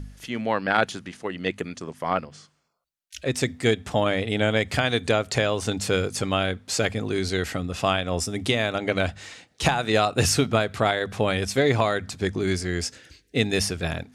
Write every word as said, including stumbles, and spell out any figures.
few more matches before you make it into the finals. It's a good point, you know, and it kind of dovetails into to my second loser from the finals. And again, I'm going to caveat this with my prior point. It's very hard to pick losers in this event.